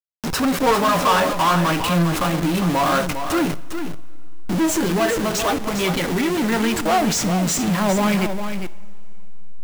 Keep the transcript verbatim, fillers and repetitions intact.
twenty-four one oh five on my Camera five D Mark three. This is what it looks like when you get really, really close. You see how wide it